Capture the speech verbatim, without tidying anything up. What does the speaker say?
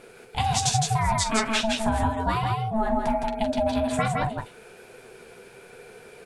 Action photo away, one third intermittent friendly.